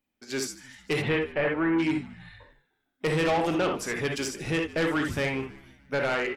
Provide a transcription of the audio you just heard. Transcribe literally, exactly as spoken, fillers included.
just it hit every, it hit all the notes. It hit just hit everything that I